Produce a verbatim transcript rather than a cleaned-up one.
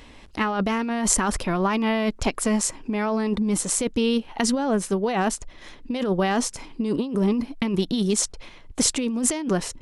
Alabama, South Carolina, Texas, Maryland, Mississippi, as well as the West, Middle West, New England, and the East, the stream was endless.